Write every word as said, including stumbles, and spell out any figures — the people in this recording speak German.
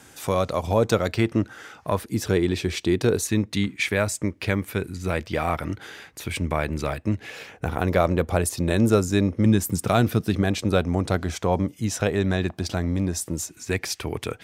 feuert auch heute Raketen auf israelische Städte. Es sind die schwersten Kämpfe seit Jahren zwischen beiden Seiten. Nach Angaben der Palästinenser sind mindestens dreiundvierzig Menschen seit Montag gestorben. Israel meldet bislang mindestens sechs Tote.